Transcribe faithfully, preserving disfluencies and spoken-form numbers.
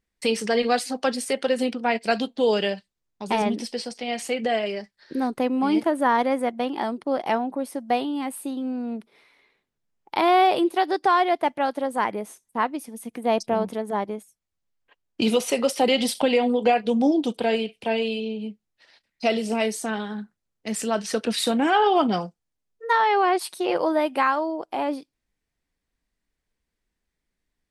Ciência da linguagem só pode ser, por exemplo, vai, tradutora. Às vezes É, muitas pessoas têm essa ideia, não, tem né? muitas áreas, é bem amplo, é um curso bem assim, é introdutório até para outras áreas, sabe? Se você quiser ir para Sim. outras áreas. E você gostaria de escolher um lugar do mundo para ir para ir realizar essa, esse lado seu profissional ou não? Não, eu acho que o legal é